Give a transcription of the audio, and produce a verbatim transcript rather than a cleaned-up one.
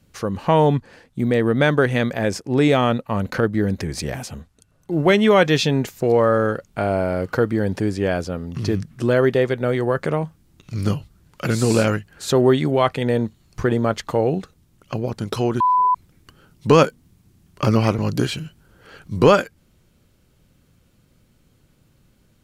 from home. You may remember him as Leon on Curb Your Enthusiasm. When you auditioned for uh, Curb Your Enthusiasm, mm-hmm. did Larry David know your work at all? No, I didn't know Larry. So were you walking in pretty much cold? I walked in cold as shit, but I know how to audition. But